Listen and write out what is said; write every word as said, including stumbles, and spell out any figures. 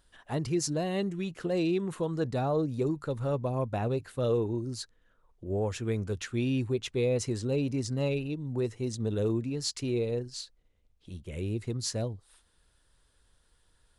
and his land reclaim from the dull yoke of her barbaric foes, watering the tree which bears his lady's name with his melodious tears, he gave himself.